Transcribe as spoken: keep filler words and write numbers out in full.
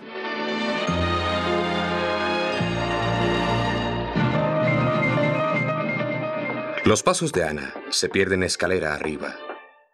Los pasos de Ana se pierden escalera arriba.